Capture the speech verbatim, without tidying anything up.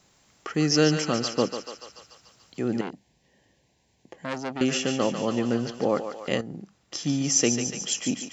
Prison Transport Unit, Preservation of Monuments Board and Kee Seng Street.